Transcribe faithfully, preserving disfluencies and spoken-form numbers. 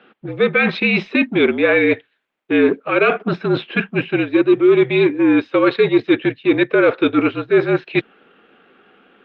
Ve ben şey hissetmiyorum yani e, Arap mısınız, Türk müsünüz ya da böyle bir e, savaşa girse Türkiye ne tarafta durursunuz derseniz ki